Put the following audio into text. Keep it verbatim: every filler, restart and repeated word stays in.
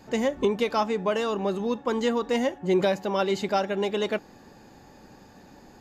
हैं। इनके काफी बड़े और मजबूत पंजे होते हैं जिनका इस्तेमाल ये शिकार करने के लिए करते हैं।